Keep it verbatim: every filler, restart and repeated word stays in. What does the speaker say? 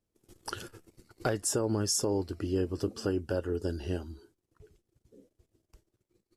I'd sell my soul to be able to play better than him.